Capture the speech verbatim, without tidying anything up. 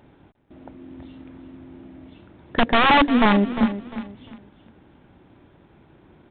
Какая называется?